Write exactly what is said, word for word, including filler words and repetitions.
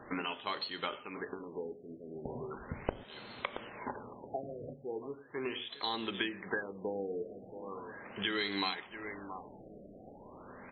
and then I'll talk to you about some of the innovations in the world. Uh, so I just finished on the Big Bad Bowl doing my doing my